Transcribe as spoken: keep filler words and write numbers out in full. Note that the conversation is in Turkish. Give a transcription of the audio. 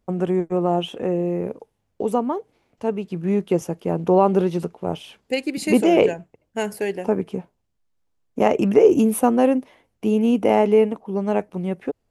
Dolandırıyorlar. Ee, o zaman tabii ki büyük yasak, yani dolandırıcılık var. Peki bir şey Bir de soracağım. Ha söyle. tabii ki, ya bir de insanların dini değerlerini kullanarak bunu yapıyor.